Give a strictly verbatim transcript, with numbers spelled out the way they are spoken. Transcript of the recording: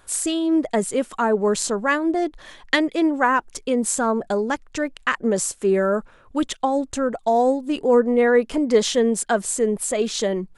seemed as if I were surrounded and enwrapped in some electric atmosphere which altered all the ordinary conditions of sensation.